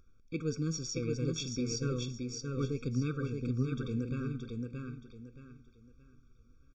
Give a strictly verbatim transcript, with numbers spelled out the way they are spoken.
It was necessary that it should be so, or they could never have been wounded in the back.